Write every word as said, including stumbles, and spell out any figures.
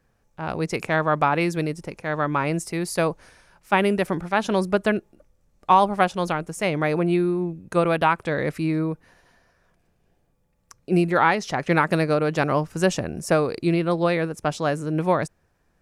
Uh, we take care of our bodies. We need to take care of our minds too. So finding different professionals, but they're all professionals aren't the same, right? When you go to a doctor, if you need your eyes checked, you're not going to go to a general physician. So you need a lawyer that specializes in divorce.